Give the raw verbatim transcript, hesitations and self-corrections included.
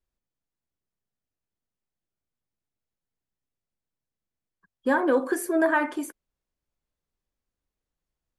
Yani o kısmını herkes